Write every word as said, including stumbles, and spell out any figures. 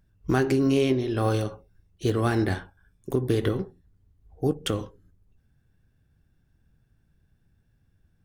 ma ging'eyo ni loyo i Rwanda gubedo Hutu.